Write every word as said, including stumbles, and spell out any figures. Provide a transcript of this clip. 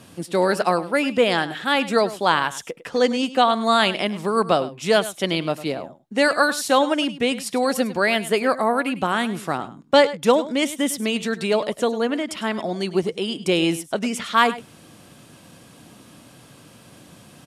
Stores are Ray-Ban, Hydro Flask, Clinique Online, and Vrbo, just to name a few. There are so many big stores and brands that you're already buying from. But don't miss this major deal. It's a limited time only with eight days of these high